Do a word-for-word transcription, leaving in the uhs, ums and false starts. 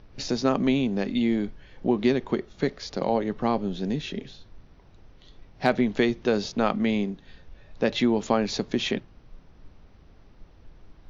This does not mean that you will get a quick fix to all your problems and issues. Having faith does not mean that you will find sufficient